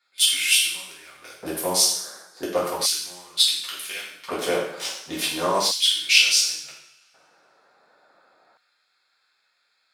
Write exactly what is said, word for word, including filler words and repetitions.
Parce que justement, d'ailleurs, la défense, c'est pas forcément ce qu'ils préfèrent. Ils préfèrent les finances, puisque le chat, ça